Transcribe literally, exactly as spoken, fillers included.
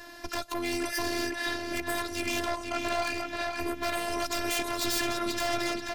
takový výborný víno, vypadá, vypadá na další kousek severu Itálie.